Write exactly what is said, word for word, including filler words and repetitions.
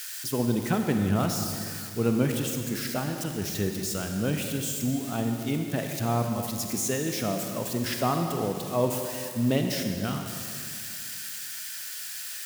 Das ist, warum du eine Company hast. Oder möchtest du gestalterisch tätig sein? Möchtest du einen Impact haben auf diese Gesellschaft, auf den Standort, auf Menschen? Ja?